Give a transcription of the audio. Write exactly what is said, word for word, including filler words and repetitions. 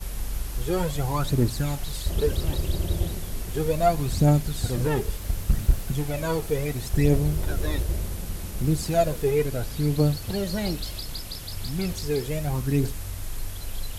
Jorge Rocha dos Santos, presente. Juvenal dos Santos, presente. Juvenal Ferreira Estevam, presente. Luciano Ferreira da Silva, presente. Mintes Eugênia Rodrigues,